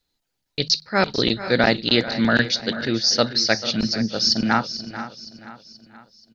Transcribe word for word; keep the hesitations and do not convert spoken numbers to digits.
It's probably a good idea to merge the two subsections into synopsis.